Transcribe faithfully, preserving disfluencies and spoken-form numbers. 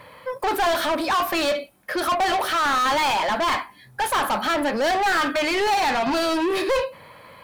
กูเจอเขาที่ออฟฟิศคือเขาเป็นลูกค้าแหละแล้วแบบก็สานสัมพันธ์จากเรื่องงานไปเรื่อยๆอะเนาะมึง